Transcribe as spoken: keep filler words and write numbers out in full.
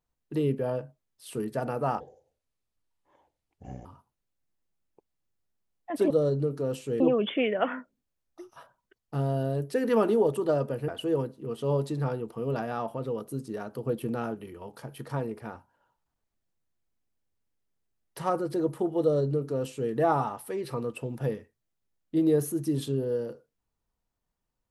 另一边属于加拿大。哦，那挺这个那个水挺有趣的。呃，这个地方离我住的本身，所以我有时候经常有朋友来呀，或者我自己啊，都会去那旅游看，去看一看。它的这个瀑布的那个水量啊非常的充沛，一年四季是